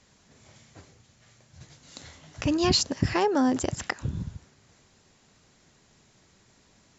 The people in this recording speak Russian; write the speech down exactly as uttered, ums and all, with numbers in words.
конечно хай молодецка